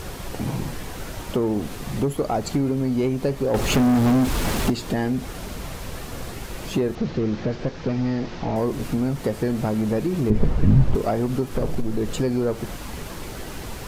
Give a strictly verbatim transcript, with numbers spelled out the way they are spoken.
तो दोस्तों आज की वीडियो में यही था कि ऑप्शन में हम स्टैम्प शेयर को सेल कर सकते हैं और उसमें कैसे भागीदारी ले सकते हैं। तो आई होप दोस्तों आपको वीडियो अच्छी लगी और आपको